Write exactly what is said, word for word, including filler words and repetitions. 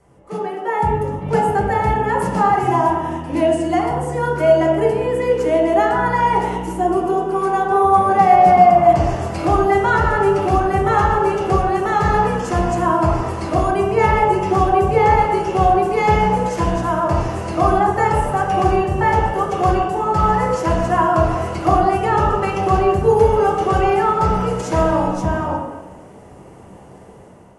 Come il vento questa terra sparirà, nel silenzio della crisi generale ti saluto con amore, con le mani, con le mani, con le mani, ciao ciao, con i piedi, con i piedi, con i piedi, ciao ciao, con la testa, con il petto, con il cuore, ciao ciao, con le gambe, con il culo, con gli occhi, ciao ciao.